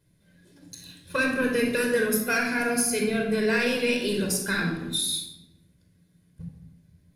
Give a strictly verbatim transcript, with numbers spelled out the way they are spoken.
Fue protector de los pájaros, señor del aire y los campos.